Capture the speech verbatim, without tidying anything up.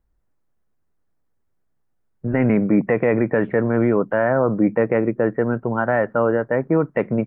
नहीं नहीं, BTech agriculture में भी होता है, और बीटेक एग्रीकल्चर में तुम्हारा ऐसा हो जाता है कि वो टेक्निक